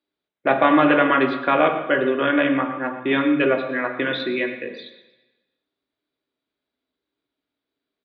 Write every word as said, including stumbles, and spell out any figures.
La fama de la mariscala perduró en la imaginación de las generaciones siguientes.